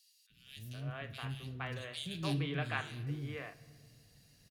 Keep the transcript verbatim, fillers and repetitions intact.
เอ้ยตัดลงไปเลยโชคดีแล้วกันไอ้เหี้ย